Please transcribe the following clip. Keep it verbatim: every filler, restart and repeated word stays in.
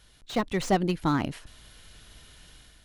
Chapter seventy-five.